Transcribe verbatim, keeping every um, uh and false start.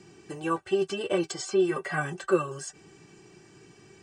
in your P D A to see your current goals.